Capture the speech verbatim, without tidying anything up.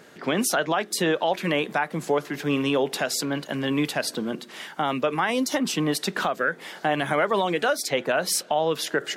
sequence. I'd like to alternate back and forth between the Old Testament and the New Testament, um, but my intention is to cover, and however long it does take us, all of Scripture.